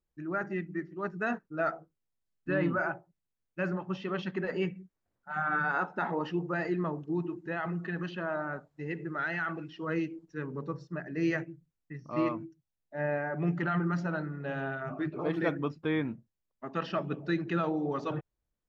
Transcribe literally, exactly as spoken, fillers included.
دلوقتي ب- في الوقت ده لا. ازاي امم. بقى؟ لازم اخش يا باشا كده ايه، آه، افتح واشوف بقى ايه الموجود وبتاع. ممكن يا باشا تهب معايا اعمل شويه بطاطس مقليه في اه. الزيت. آه، ممكن اعمل مثلا آه، بيض عيش لك اومليت. بيضتين. اطرشق بيضتين كده واظبط.